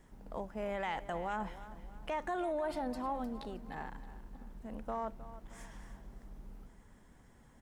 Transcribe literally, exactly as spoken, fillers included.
โอเคแหละแต่ว่าแกก็รู้ว่าฉันชอบอังกฤษนะฉันก็